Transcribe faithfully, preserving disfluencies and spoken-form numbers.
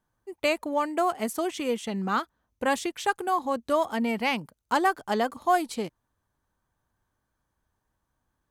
Taekwondo એસોસિએશનમાં પ્રશિક્ષકનો હોદ્દો અને rank અલગ અલગ હોય છે.